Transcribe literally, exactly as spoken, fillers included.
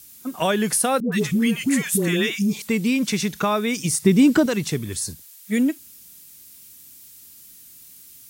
Aylık sadece bin iki yüz T L, istediğin çeşit kahveyi istediğin kadar içebilirsin. Günlük